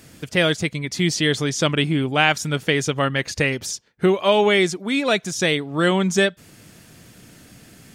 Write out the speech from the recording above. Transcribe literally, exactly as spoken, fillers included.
if Taylor's taking it too seriously, somebody who laughs in the face of our mixtapes, who always, we like to say, ruins it.